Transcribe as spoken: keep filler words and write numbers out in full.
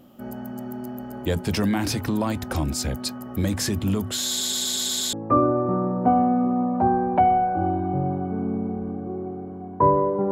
Yet the dramatic light concept makes it look so